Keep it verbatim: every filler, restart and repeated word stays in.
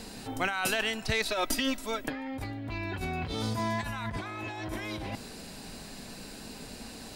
when I let him taste a pink foot.